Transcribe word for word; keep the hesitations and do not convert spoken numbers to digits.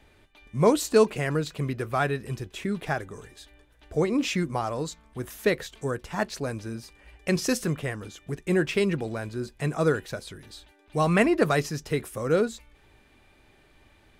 Most still cameras can be divided into two categories: point-and-shoot models with fixed or attached lenses, and system cameras with interchangeable lenses and other accessories. While many devices take photos,